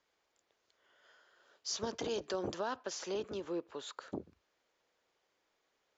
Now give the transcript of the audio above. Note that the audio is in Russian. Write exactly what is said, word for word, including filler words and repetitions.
смотреть дом два последний выпуск